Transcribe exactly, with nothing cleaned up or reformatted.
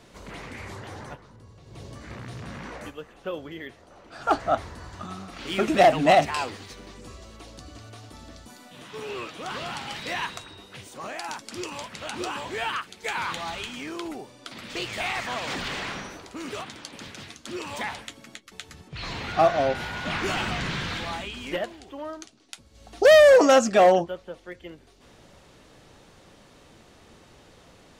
You look so weird. Look at that neck. Why you? Be careful. Uh oh. Why you? Deathstorm? Woo! Let's go. That's a freaking.